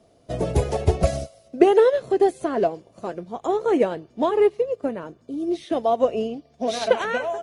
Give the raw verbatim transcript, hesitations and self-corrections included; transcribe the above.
به نام خدا سلام خانم ها آقایان، معرفی میکنم این شما و این هنرمندان